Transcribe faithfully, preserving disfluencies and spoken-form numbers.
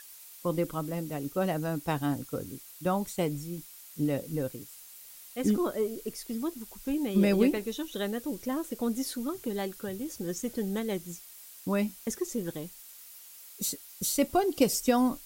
pour des problèmes d'alcool avait un parent alcoolique. Donc, ça dit le, le risque. Est-ce qu'on, excuse-moi de vous couper, mais, mais il y a, oui. il y a quelque chose que je voudrais mettre au clair, c'est qu'on dit souvent que l'alcoolisme, c'est une maladie. Oui. Est-ce que c'est vrai? C'est pas une question